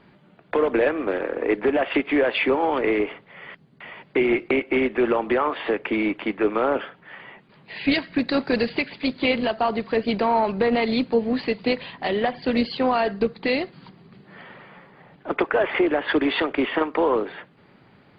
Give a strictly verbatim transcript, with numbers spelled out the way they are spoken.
problème et de la situation et, et, et, et de l'ambiance qui, qui demeure. Fuir plutôt que de s'expliquer de la part du président Ben Ali, pour vous, c'était la solution à adopter? En tout cas, c'est la solution qui s'impose.